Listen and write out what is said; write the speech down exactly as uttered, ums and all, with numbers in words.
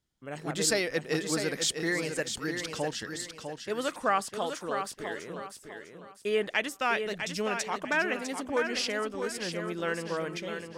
Would you say it, it was an experience that bridged cultures? It was a cross-cultural experience. And I just thought, like, did you want to talk about it? I think it's important to share with the listeners when we learn and grow and change.